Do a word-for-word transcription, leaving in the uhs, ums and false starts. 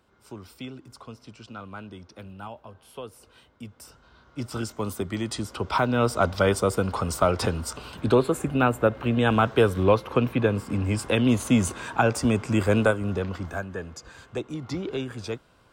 fulfill its constitutional mandate and now outsource it its responsibilities to panels, advisors, and consultants. It also signals that Premier Matbe has lost confidence in his M E Cs, ultimately rendering them redundant. The E D A rejected